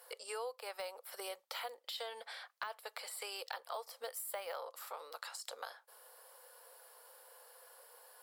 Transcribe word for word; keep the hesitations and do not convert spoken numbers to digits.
that you're giving for the intention, advocacy, and ultimate sale from the customer.